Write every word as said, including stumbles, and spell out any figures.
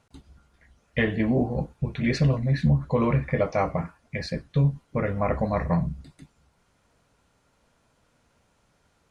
El dibujo utiliza los mismos colores que la tapa, excepto por el marco marrón.